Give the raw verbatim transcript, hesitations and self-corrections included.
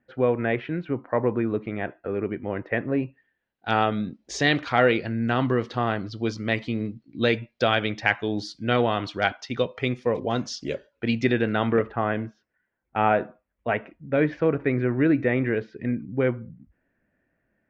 world nations we're probably looking at a little bit more intently. Um, Sam Curry a number of times was making leg diving tackles, no arms wrapped. He got pinged for it once, yep. but he did it a number of times. Uh, like those sort of things are really dangerous, and we're